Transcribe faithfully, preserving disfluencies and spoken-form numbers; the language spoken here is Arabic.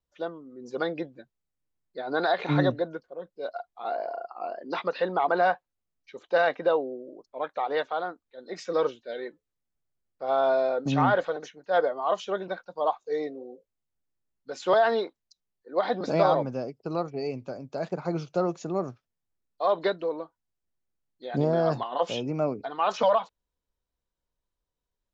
افلام من زمان جدا. يعني انا اخر حاجه امم بجد اتفرجت ع- ع- ان احمد حلمي عملها، شفتها كده واتفرجت عليها فعلا، كان اكس لارج تقريبا. فمش امم عارف، انا مش متابع، ما اعرفش الراجل ده اختفى راح فين و... بس هو يعني الواحد لا يا عم، مستغرب. ده اكس لارج ايه؟ انت انت اخر حاجه شفتها له اكس لارج؟ اه بجد والله، يعني ما ما ياه، ده اعرفش. قديم اوي. انا ما اعرفش هو راح